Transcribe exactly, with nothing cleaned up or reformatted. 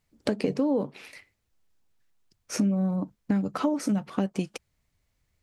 だけど、その、なんかカオスなパーティーって